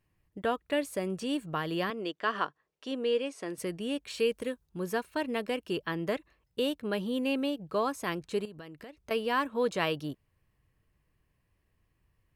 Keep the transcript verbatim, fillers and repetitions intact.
Doctor Sanjeev Balyan ने कहा कि मेरे संसदीय क्षेत्र मुज़फ़्फ़रनगर के अंदर एक महीने में गौ सैंक्चुरी बनकर तैयार हो जाएगी।